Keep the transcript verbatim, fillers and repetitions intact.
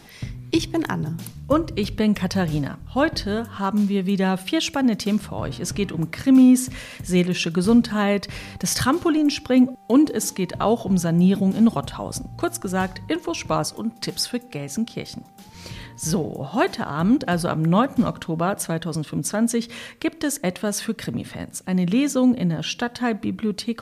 Ich bin Anne. Und ich bin Katharina. Heute haben wir wieder vier spannende Themen für euch. Es geht um Krimis, seelische Gesundheit, das Trampolinspringen und es geht auch um Sanierung in Rotthausen. Kurz gesagt, Infos, Spaß und Tipps für Gelsenkirchen. So, heute Abend, also am neunten Oktober zweitausendfünfundzwanzig, gibt es etwas für Krimi-Fans. Eine Lesung in der Stadtteilbibliothek